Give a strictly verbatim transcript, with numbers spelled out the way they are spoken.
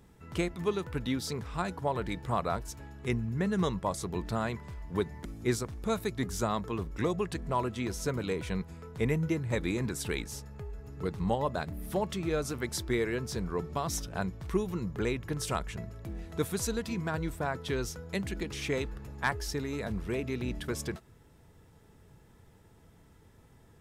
capable of producing high-quality products in minimum possible time, with is a perfect example of global technology assimilation in Indian heavy industries. With more than forty years of experience in robust and proven blade construction, the facility manufactures intricate shape, axially and radially twisted